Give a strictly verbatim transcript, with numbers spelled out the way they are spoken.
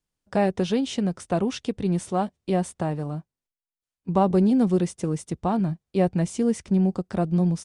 Какая-то женщина к старушке принесла и оставила. Баба Нина вырастила Степана и относилась к нему как к родному